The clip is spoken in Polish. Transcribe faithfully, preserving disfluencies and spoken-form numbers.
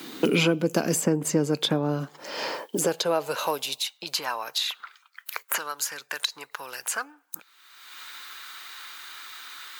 żeby ta esencja zaczęła, zaczęła wychodzić i działać. Co Wam serdecznie polecam.